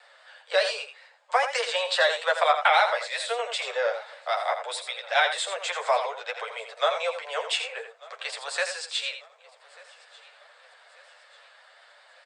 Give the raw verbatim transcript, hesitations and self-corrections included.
E aí, vai ter gente aí que vai falar, ah, mas isso não tira a, a possibilidade, isso não tira o valor do depoimento. Na minha opinião, tira. Porque se você assistir